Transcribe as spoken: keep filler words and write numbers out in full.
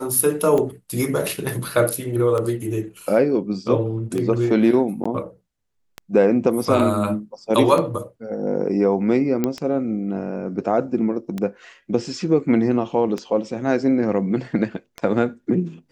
ستة وتجيب أكل ب خمسين جنيه ولا مية جنيه ايوه بالظبط أو ميتين بالظبط في جنيه اليوم اه. ف... ده انت ف... مثلا أو مصاريفك وجبة. آه، يومية مثلا آه، بتعدي المرتب ده. بس سيبك من هنا خالص خالص، احنا عايزين نهرب من هنا تمام.